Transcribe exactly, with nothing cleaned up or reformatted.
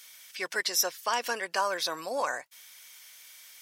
For your purchase of five hundred dollars or more.